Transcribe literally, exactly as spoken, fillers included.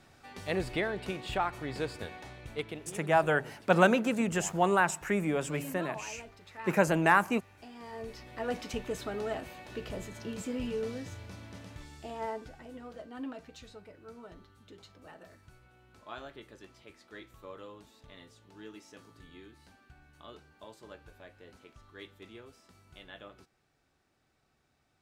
and is guaranteed shock resistant. It can together, but let me give you just one last preview as we finish. Because in Matthew, and I like to take this one with because it's easy to use, and I know that none of my pictures will get ruined due to the weather. Well, I like it because it takes great photos and it's really simple to use. I also like the fact that it takes great videos, and I don't